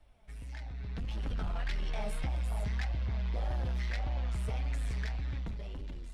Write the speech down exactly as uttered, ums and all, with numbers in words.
P R E S S.